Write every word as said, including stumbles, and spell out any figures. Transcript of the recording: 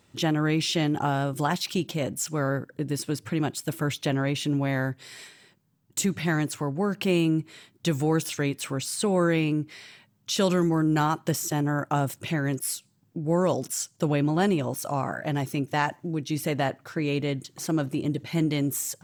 generation of latchkey kids, where this was pretty much the first generation where two parents were working, divorce rates were soaring, children were not the center of parents' worlds the way millennials are. And I think that, would you say that created some of the independence